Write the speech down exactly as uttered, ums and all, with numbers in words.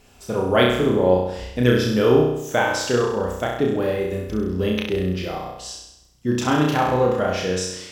that are right for the role, and there's no faster or effective way than through LinkedIn Jobs. Your time and capital are precious,